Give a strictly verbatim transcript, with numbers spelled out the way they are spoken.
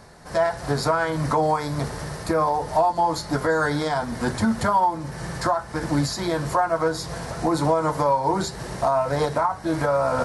That design going till almost the very end. The two-tone truck that we see in front of us was one of those. Uh, they adopted uh,